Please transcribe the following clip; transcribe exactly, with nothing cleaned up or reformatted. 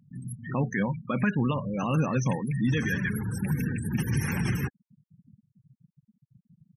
가볼게요. 말파이트 올라, 아래서, 아래서, 이 렙이야, 이제.